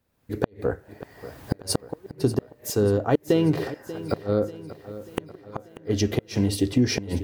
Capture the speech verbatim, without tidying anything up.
paper. So according to that, uh, I think uh, education institution in